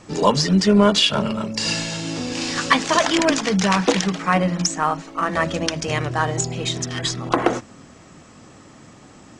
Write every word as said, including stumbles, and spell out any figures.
loves him too much? I don't know. I thought you were the doctor who prided himself on not giving a damn about his patient's personal life.